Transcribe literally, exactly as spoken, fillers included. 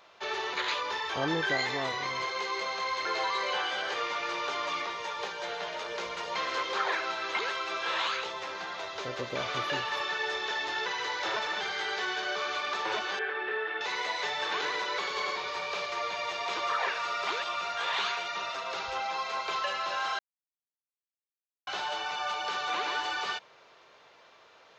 আমি তো আমার কতটা খুশি